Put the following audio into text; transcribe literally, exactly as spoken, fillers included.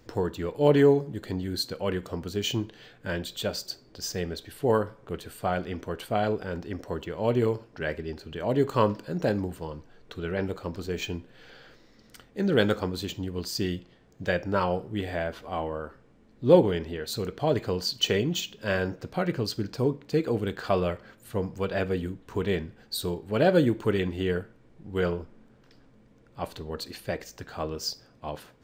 import your audio. You can use the audio composition and just the same as before, go to File, Import File and import your audio, drag it into the audio comp and then move on to the render composition. In the render composition you will see that now we have our logo in here. So the particles changed and the particles will take over the color from whatever you put in. So whatever you put in here will afterwards affect the colors of